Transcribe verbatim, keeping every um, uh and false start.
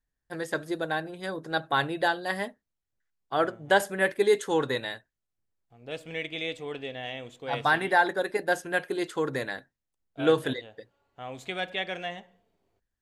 हमें सब्जी बनानी है, उतना पानी डालना है और हाँ हाँ। दस मिनट के लिए छोड़ देना है। हाँ, दस मिनट के लिए छोड़ देना है उसको हाँ, ऐसे पानी ही। डाल करके दस मिनट के लिए छोड़ देना है, लो अच्छा फ्लेम अच्छा। पे। हाँ, उसके बाद क्या करना है?